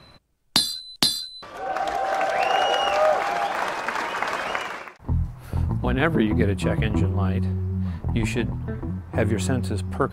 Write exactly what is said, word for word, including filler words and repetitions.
Whenever you get a check engine light, you should have your senses perk